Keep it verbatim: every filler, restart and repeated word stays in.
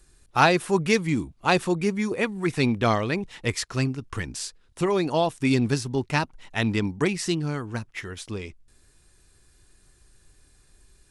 "I forgive you, I forgive you everything, darling," exclaimed the prince, throwing off the invisible cap and embracing her rapturously.